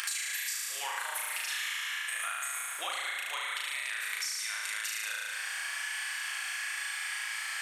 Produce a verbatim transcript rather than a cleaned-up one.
experience more conflict. Uh, what you're what you're getting at here is the idea that